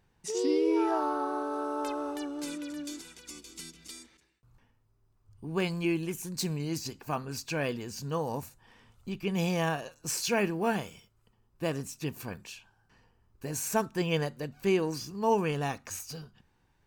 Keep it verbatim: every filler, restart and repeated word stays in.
When you listen to music from Australia's north, you can hear straight away that it's different. There's something in it that feels more relaxed,